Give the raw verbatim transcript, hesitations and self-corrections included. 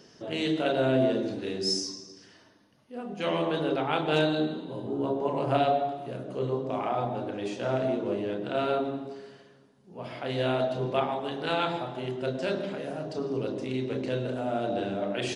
حقيقة لا يجلس، يرجع من العمل وهو مرهق، يأكل طعام العشاء وينام. وحياة بعضنا حقيقة حياة رتيبة كالآلة.